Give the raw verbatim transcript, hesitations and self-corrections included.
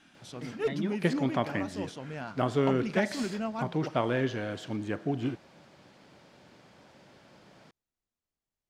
Qu'est-ce qu'on est en train de dire? Dans un texte, tantôt je parlais je, sur une diapo du